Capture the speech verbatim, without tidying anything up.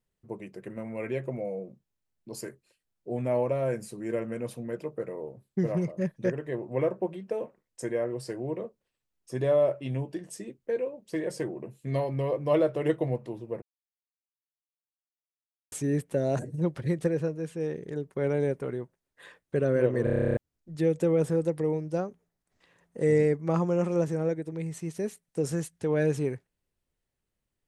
un poquito, que me demoraría como, no sé, una hora en subir al menos un metro, pero, pero ajá. Yo creo que volar poquito sería algo seguro. Sería inútil, sí, pero sería seguro. No, no, no aleatorio como tú, super. Sí, está súper interesante ese, el poder aleatorio. Pero a ver, ¿Verdad? mira, yo te voy a hacer otra pregunta, Ujú. eh, más o menos relacionada a lo que tú me hiciste. Entonces te voy a decir.